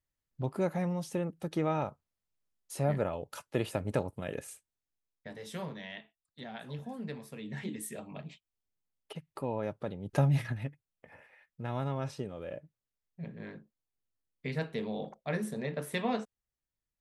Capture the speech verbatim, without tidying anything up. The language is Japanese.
僕が買い物してる時は、背うん。い脂を買ってる人は見たことないです。や、でしょうね。いや、日そうです。本でもそれいないですよ、あんまり。結構やっぱり見た目がね、生々しいので、うんうん。え、だってもう、あれですよね。だって背ば